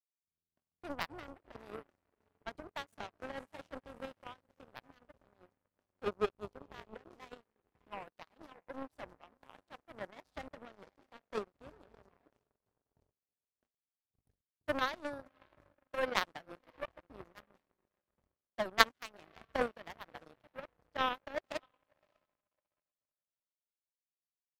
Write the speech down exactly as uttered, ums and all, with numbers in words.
Phiên bản Nam rất là nhiều. Và chúng ta search lên Fashion ti vi coi phiên bản Nam rất là nhiều. Thì việc gì chúng ta đến đây ngồi cãi nhau um sùm đỏng đỏ trong cái The Next Gentleman để chúng ta tìm kiếm những người mẫu. Tôi nói như tôi làm đạo diễn catwalk rất nhiều năm. Từ năm hai nghìn lẻ bốn tôi đã làm đạo diễn catwalk cho tới Tết